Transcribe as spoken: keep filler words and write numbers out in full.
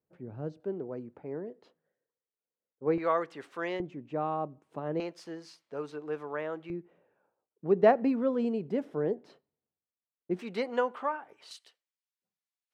for your husband, the way you parent, the way you are with your friends, your job, finances, those that live around you, would that be really any different if you didn't know Christ?